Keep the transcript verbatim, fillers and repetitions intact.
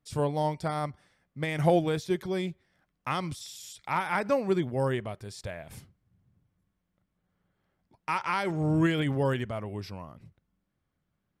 for a long time. Man, holistically, I'm I, I don't really worry about this staff. I, I really worried about Orgeron.